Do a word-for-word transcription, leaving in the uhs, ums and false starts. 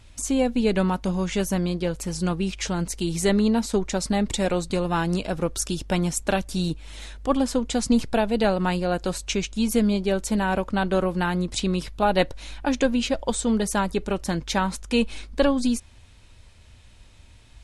si je vědoma toho, že zemědělci z nových členských zemí na současném přerozdělování evropských peněz tratí. Podle současných pravidel mají letos čeští zemědělci nárok na dorovnání přímých plateb až do výše osmdesát procent částky, kterou získají